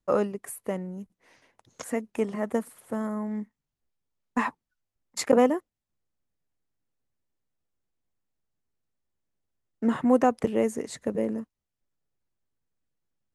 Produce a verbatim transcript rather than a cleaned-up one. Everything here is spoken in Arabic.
اقولك استني. سجل هدف. أم، أح- شيكابالا. محمود عبد الرازق شيكابالا.